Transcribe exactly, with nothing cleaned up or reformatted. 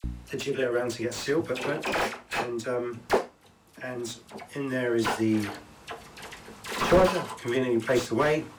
the jiggler around to get seal pepper, and um, and in there is the charger, conveniently placed away.